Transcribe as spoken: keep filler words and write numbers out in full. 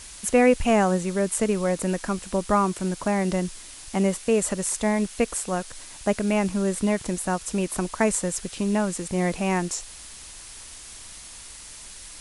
He was very pale as he rode citywards in the comfortable brougham from the Clarendon, and his face had a stern, fixed look, like a man who has nerved himself to meet some crisis which he knows is near at hand.